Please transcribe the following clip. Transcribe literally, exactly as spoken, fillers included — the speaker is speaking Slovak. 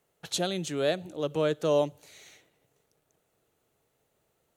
challengeuje, lebo je to